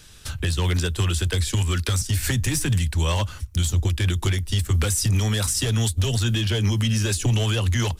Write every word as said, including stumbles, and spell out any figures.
Les organisateurs de cette action veulent ainsi fêter cette victoire. De son côté, le collectif Bassine Non Merci annonce d'ores et déjà une mobilisation d'envergure